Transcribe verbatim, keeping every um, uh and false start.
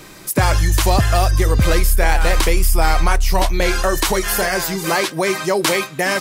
Stop, you fuck up, get replaced that. That bass slide, my trunk made earthquake sounds. You lightweight, your weight down.